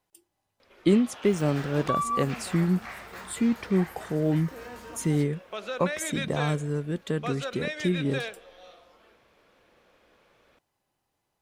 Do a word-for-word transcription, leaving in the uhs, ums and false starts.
Insbesondere das Enzym Cytochrom-c-Oxidase wird dadurch deaktiviert.